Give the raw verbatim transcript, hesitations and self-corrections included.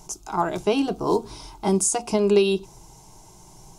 are available, and secondly,